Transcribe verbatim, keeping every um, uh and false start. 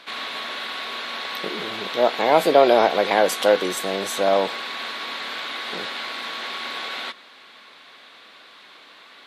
Well, I also don't know how, like how to start these things, so.